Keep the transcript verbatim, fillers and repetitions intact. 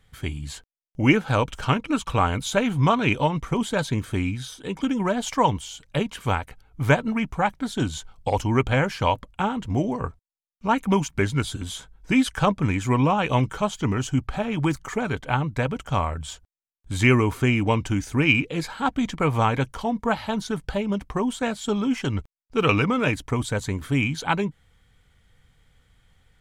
fees. We've helped countless clients save money on processing fees, including restaurants, H V A C, veterinary practices, auto repair shop, and more. Like most businesses, these companies rely on customers who pay with credit and debit cards. Zero Fee one two three is happy to provide a comprehensive payment process solution that eliminates processing fees and